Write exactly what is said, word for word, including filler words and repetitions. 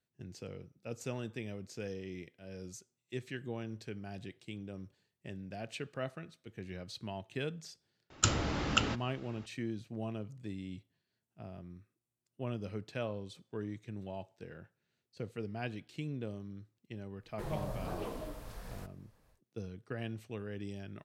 And so that's the only thing I would say is if you're going to Magic Kingdom and that's your preference because you have small kids, you might want to choose one of the um, one of the hotels where you can walk there. So for the Magic Kingdom, you know, we're talking about um, the Grand Floridian